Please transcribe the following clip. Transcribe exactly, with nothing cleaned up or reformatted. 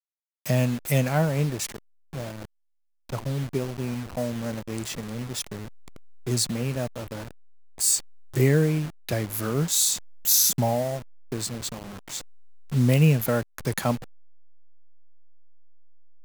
And in our industry, uh, the home building, home renovation industry is made up of a very diverse, small business owners. Many of our the companies